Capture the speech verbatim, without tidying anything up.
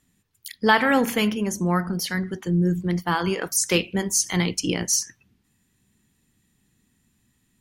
Lateral thinking is more concerned with the movement value of statements and ideas.